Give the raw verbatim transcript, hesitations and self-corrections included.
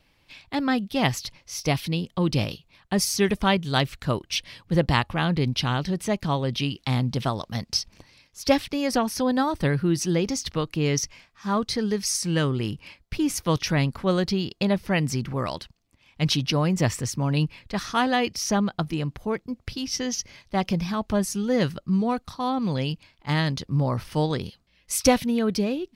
And my guest, Stephanie O'Day, a certified life coach with a background in childhood psychology and development. Stephanie is also an author whose latest book is How to Live Slowly, Peaceful Tranquility in a Frenzied World. And she joins us this morning to highlight some of the important pieces that can help us live more calmly and more fully. Stephanie O'Day,